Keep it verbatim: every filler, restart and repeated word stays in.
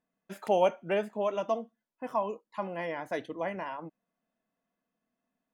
dress code dress code เราต้องให้เขาทำไงอะใส่ชุดว่ายน้ำ